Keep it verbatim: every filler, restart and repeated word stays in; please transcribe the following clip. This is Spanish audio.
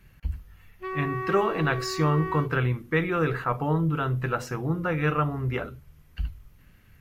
Entró en acción contra el Imperio del Japón durante la Segunda Guerra Mundial.